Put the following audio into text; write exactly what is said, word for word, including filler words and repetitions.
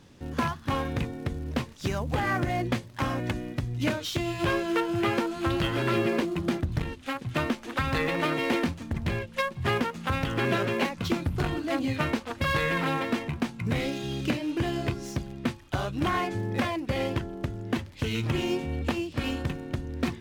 You're wearing out your shoes. Look at you fooling you, making blues of night and day. He, he, he, he.